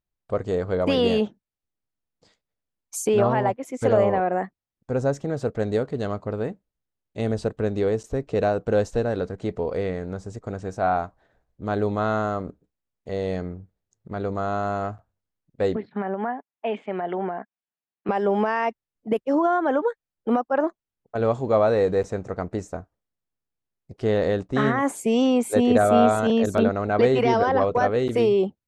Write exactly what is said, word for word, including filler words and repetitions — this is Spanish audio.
porque juega muy bien. Sí, sí, ojalá No, que sí se lo den, la pero, verdad. pero ¿sabes qué me sorprendió? Que ya me acordé. Eh, me sorprendió este, que era, pero este era del otro equipo. Eh, no sé si conoces a Maluma, em, Maluma Baby. Pues Maluma, ese Maluma. Maluma, ¿de qué jugaba Maluma? No me acuerdo. Maluma jugaba de, de centrocampista. Que el team Ah, sí, le sí, sí, tiraba sí, el sí. balón a una Le baby, tiraba a luego a las otra cuatro, baby. sí.